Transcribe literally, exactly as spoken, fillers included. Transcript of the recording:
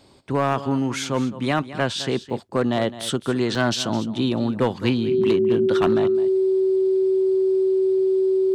Toi où nous sommes bien placés pour connaître ce que les incendies ont d'horrible et de dramatique.